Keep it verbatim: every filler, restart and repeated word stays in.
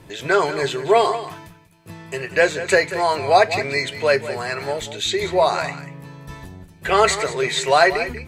is known as a rump, and it doesn't take long watching these playful animals to see why. Constantly sliding